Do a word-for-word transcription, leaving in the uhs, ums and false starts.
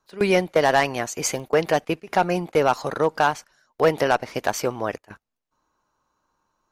Construye en telarañas y se encuentra típicamente bajo rocas o entre la vegetación muerta.